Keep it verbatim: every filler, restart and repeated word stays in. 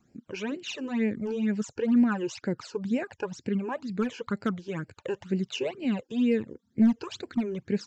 женщины не воспринимались как субъект, а воспринимались больше как объект этого лечения. И не то, что к ним не, при...